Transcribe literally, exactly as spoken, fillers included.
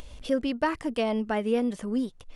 He'll be back again by the end of the week,